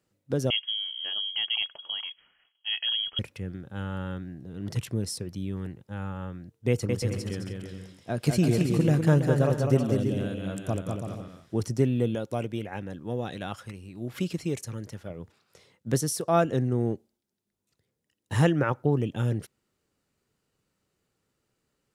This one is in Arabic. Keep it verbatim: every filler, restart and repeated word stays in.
بزر المترجم المترجمون السعوديون بيت المترجم كثير كلها كانت بادرات تدل الطلبة وتدل طالبي العمل وإلى آخره، وفي كثير ترى انتفعوا. بس السؤال إنه هل معقول الآن